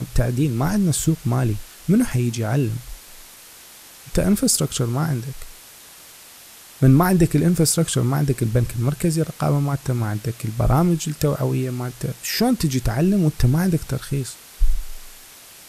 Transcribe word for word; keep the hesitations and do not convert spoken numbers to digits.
التعدين، ما عندنا السوق مالي، منو حيجي يعلم؟ انت انفراستراكشر ما عندك، من ما عندك الانفراستراكشر، ما عندك البنك المركزي الرقابة مالته، ما عندك البرامج التوعوية مالته، شلون تجي تعلم وانت ما عندك ترخيص؟